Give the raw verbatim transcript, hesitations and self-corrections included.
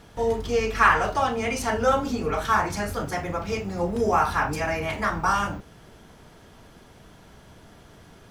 โอเคค่ะแล้วตอนนี้ดิฉันเริ่มหิวแล้วค่ะดิฉันสนใจเป็นประเภทเนื้อวัวค่ะมีอะไรแนะนำบ้าง